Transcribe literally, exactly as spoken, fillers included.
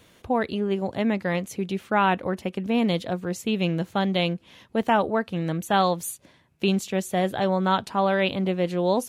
Poor illegal immigrants who defraud or take advantage of receiving the funding without working themselves. Veenstra says, I will not tolerate individuals